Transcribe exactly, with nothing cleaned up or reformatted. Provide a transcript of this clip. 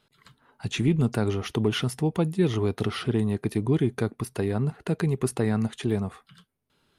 Очевидно также, что большинство поддерживает расширение категорий как постоянных, так и непостоянных членов.